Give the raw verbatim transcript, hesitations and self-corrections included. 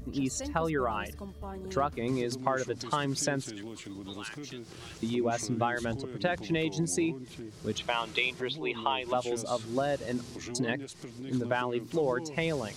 East Telluride. Trucking is part of the time-sensitive action. The U S Environmental Protection Agency, which found dangerously high levels of lead and arsenic in the valley floor tailing.